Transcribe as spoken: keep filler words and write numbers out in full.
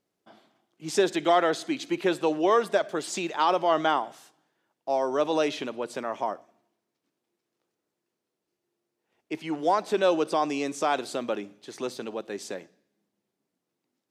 he says to guard our speech, because the words that proceed out of our mouth are a revelation of what's in our heart. If you want to know what's on the inside of somebody, just listen to what they say.